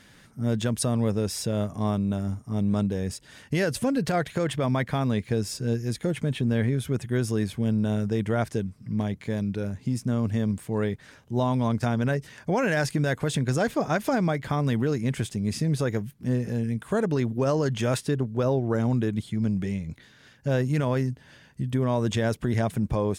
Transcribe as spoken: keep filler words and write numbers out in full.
uh, jumps on with us uh, on uh, on Mondays. Yeah, it's fun to talk to Coach about Mike Conley because, uh, as Coach mentioned there, he was with the Grizzlies when uh, they drafted Mike, and uh, he's known him for a long, long time. And I, I wanted to ask him that question because I, f- I find Mike Conley really interesting. He seems like a, an incredibly well-adjusted, well-rounded human being. Uh, you know, he, you're doing all the Jazz pre-half and post.